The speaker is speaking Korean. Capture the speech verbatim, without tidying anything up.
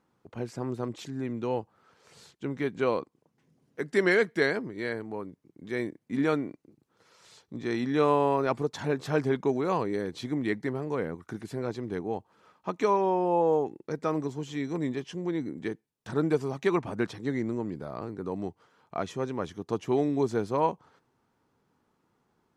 팔삼삼칠 님도 좀 이렇게 저 액땜이에요, 액땜. 예, 뭐 이제 일 년 이제 일 년에 앞으로 잘 잘 될 거고요. 예, 지금 액땜 한 거예요. 그렇게 생각하시면 되고 합격했다는 그 소식은 이제 충분히 이제 다른 데서 합격을 받을 자격이 있는 겁니다. 그러니까 너무 아쉬워하지 마시고 더 좋은 곳에서